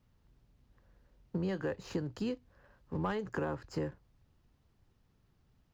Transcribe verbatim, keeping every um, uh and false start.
мега щенки в майнкрафте